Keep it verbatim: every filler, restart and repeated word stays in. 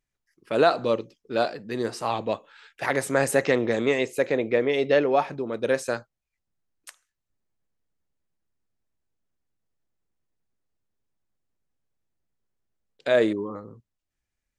فلا برضه لا، الدنيا صعبة. في حاجة اسمها سكن جامعي، السكن الجامعي ده لوحده مدرسة. ايوه